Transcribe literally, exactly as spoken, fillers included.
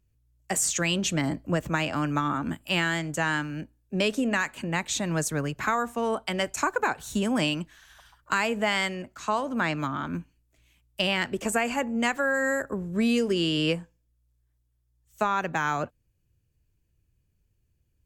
estrangement with my own mom. And um, making that connection was really powerful. And to talk about healing, I then called my mom, and because I had never really thought about